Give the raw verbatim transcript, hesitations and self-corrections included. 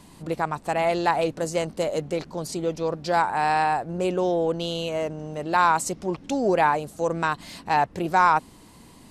Repubblica Mattarella e il Presidente del Consiglio Giorgia eh, Meloni, ehm, la sepoltura in forma eh, privata